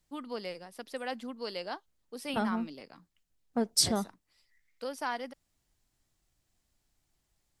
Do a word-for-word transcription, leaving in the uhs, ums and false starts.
झूठ बोलेगा, सबसे बड़ा झूठ बोलेगा, उसे हाँ इनाम हाँ। मिलेगा। अच्छा। ऐसा। तो सारे